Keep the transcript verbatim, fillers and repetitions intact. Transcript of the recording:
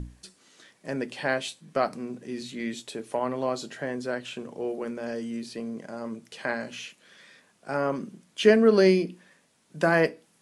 and the cash button is used to finalize a transaction or when they're using um, cash. Um, generally, they